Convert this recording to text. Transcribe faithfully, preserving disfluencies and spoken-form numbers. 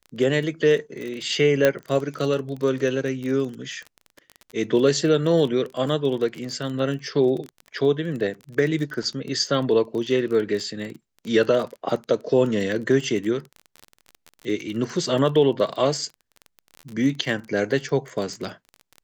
Genellikle e, şeyler, fabrikalar bu bölgelere yığılmış. E, dolayısıyla ne oluyor? Anadolu'daki insanların çoğu, çoğu demeyeyim de belli bir kısmı İstanbul'a, Kocaeli bölgesine ya da hatta Konya'ya göç ediyor. E, nüfus Anadolu'da az, büyük kentlerde çok fazla.